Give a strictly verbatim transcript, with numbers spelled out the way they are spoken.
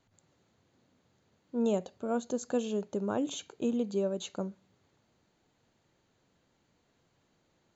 нет просто скажи ты мальчик или девочка